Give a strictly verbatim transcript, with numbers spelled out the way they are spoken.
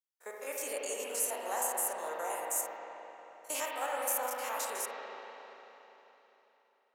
for fifty to eighty percent less than similar brands. They have buttery soft cashews,